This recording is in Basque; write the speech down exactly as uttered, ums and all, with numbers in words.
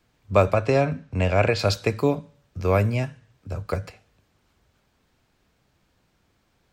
Bat-batean negarrez hasteko dohaina daukate.